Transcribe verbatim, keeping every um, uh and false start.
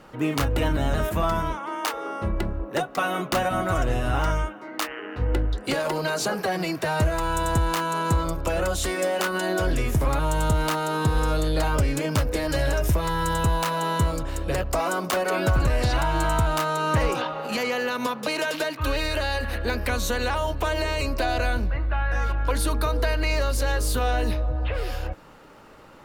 B me tiene de fan. Le pagan pero no le dan. Y es una santa en Instagram, pero si vieran el OnlyFans. La baby me tiene de fan. Le pagan pero no le dan. Ey, y ella es la más viral del Twitter. Le han cancelado un par de Instagram por su contenido sexual.